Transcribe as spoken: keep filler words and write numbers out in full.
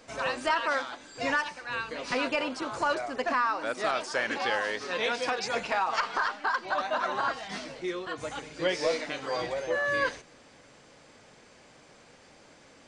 Zephyr, you're not. Are you getting too close to the cows? That's not sanitary. Yeah, don't touch the cow. Greg,